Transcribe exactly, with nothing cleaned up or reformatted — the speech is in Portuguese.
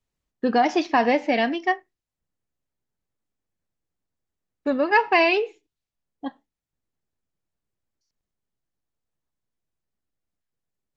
Tu gosta de fazer cerâmica? Tu nunca fez?